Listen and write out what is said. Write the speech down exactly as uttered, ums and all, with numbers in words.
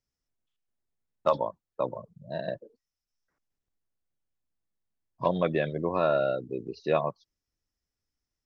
طبعا طبعا. آه، هم بيعملوها ب- بصياعة.